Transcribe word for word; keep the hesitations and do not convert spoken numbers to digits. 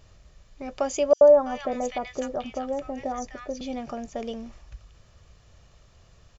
Possible yang offenders appeal on progress and also position and counseling.